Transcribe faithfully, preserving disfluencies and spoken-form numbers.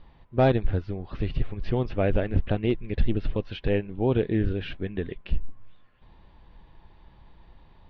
Bei dem Versuch, sich die Funktionsweise eines Planetengetriebes vorzustellen, wurde Ilse schwindelig.